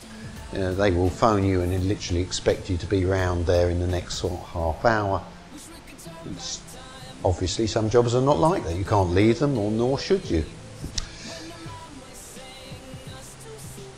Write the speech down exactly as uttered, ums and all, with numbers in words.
You know, they will phone you and literally expect you to be round there in the next sort of half hour. It's obviously some jobs are not like that. You can't leave them, or nor should you.